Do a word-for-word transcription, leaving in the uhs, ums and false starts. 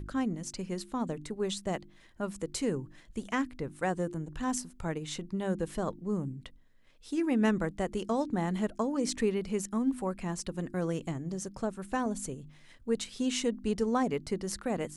kindness to his father to wish that, of the two, the active rather than the passive party should know the felt wound. He remembered that the old man had always treated his own forecast of an early end as a clever fallacy, which he should be delighted to discredit